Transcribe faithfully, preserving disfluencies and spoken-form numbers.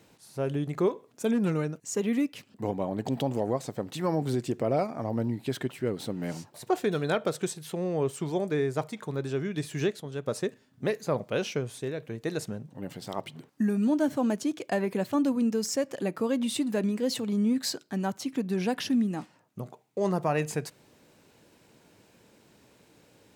Salut Nico. Salut Nolwenn. Salut Luc. Bon bah on est content de vous revoir, ça fait un petit moment que vous étiez pas là. Alors Manu, qu'est-ce que tu as au sommaire ? C'est pas phénoménal parce que ce sont souvent des articles qu'on a déjà vus, des sujets qui sont déjà passés, mais ça n'empêche, c'est l'actualité de la semaine. On a fait ça rapide. Le monde informatique, avec la fin de Windows sept, la Corée du Sud va migrer sur Linux, un article de Jacques Cheminat. Donc on a parlé de cette